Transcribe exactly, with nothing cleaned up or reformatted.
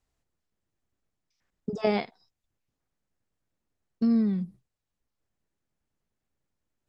Dạ. Ừ.